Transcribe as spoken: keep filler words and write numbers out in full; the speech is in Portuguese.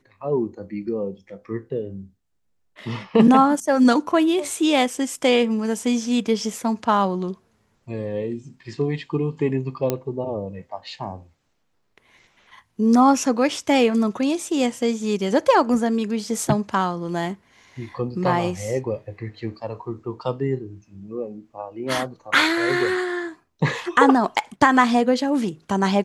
Raul, tá bigode, tá portando. Nossa, eu não conhecia esses termos, essas gírias de São Paulo. É, principalmente quando o tênis do cara toda hora, aí tá chave. Nossa, eu gostei, eu não conhecia essas gírias. Eu tenho alguns amigos de São Paulo, né? E quando tá na Mas. régua, é porque o cara cortou o cabelo, entendeu? Aí tá alinhado, tá na régua. Ah! Ah, não. é, Tá na régua, eu já ouvi. Tá na régua,